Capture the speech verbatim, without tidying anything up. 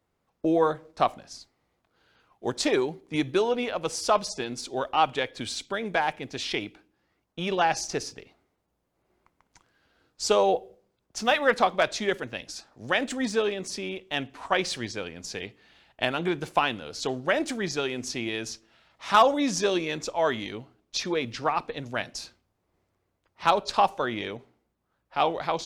or toughness. Or two, the ability of a substance or object to spring back into shape, elasticity. So tonight we're going to talk about two different things, rent resiliency and price resiliency, and I'm going to define those. So rent resiliency is how resilient are you to a drop in rent? How tough are you? How, how